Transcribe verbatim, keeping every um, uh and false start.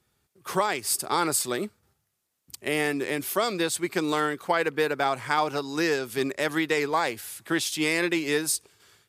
Christ, honestly. And, and from this, we can learn quite a bit about how to live in everyday life. Christianity is